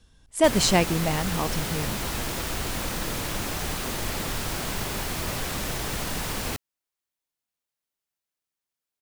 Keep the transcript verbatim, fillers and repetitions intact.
said the Shaggy Man, halting here.